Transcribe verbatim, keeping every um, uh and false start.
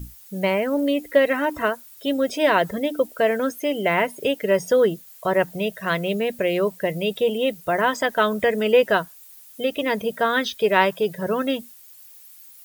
मैं उम्मीद कर रहा था कि मुझे आधुनिक उपकरणों से लैस एक रसोई और अपने खाने में प्रयोग करने के लिए बड़ा सा काउंटर मिलेगा, लेकिन अधिकांश किराए के घरों ने